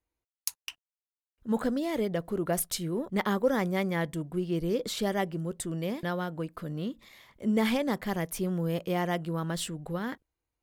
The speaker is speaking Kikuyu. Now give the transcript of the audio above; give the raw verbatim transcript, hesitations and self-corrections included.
Mũkamia arenda kũruga stew na agũra nyanya ndungu igĩrĩ cia rangi mũtune na wa ngoikoni na hena karati ĩmwe ya rangi wa macungwa